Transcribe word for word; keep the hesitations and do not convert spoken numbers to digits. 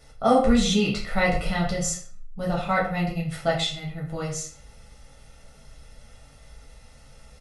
"Oh, Brigitte!" cried the Countess, with a heart-rending inflection in her voice.